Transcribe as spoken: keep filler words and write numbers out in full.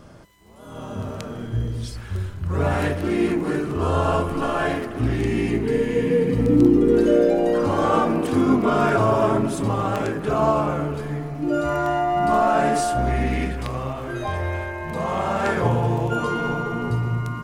Brightly with love light gleaming, come to my arms, my darling, my sweetheart, my own.